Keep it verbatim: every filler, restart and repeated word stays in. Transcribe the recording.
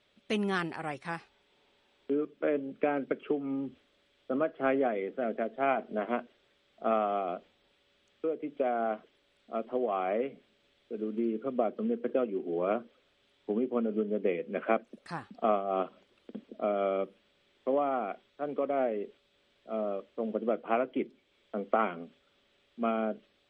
เป็นงานอะไรคะคือเป็นการประชุมสมัชชาใหญ่สหประชาชาตินะฮะเพื่อที่จะถวายสดุดีพระบาทสมเด็จพระเจ้าอยู่หัวภูมิพลอดุลยเดชนะครับค่ะเพราะว่าท่านก็ได้ทรงปฏิบัติภารกิจต่างๆมา